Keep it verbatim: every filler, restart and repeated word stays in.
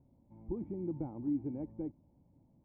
pushing the boundaries and expectations.